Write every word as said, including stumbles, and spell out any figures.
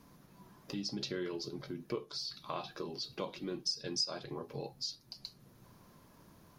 These materials include books, articles, documents, and sighting reports.